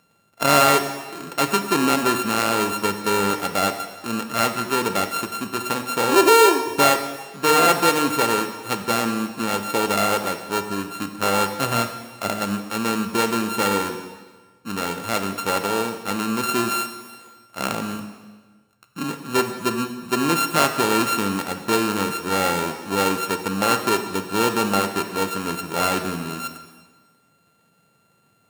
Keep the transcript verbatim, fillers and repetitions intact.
Uh, I think the numbers now is that they're about, in aggregate, about sixty percent sold. But there are buildings that are, have done, you know, sold out, like four thirty-two Park, uh-huh. um, and then buildings that are, you know, having trouble. I mean, this is, um, the, the, the miscalculation at Billionaires Row was that the market, the global market wasn't as widened